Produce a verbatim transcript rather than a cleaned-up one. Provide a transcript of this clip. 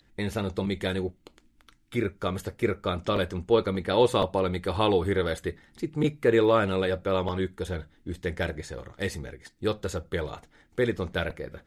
En sano, että on mikään niin kirkkaammista kirkkaan talentti, mutta poika, mikä osaa paljon, mikä haluaa hirveästi, sitten Mikkelin lainalle ja pelaamaan ykkösen yhteen kärkiseuraan esimerkiksi, jotta sä pelaat. Pelit on tärkeitä.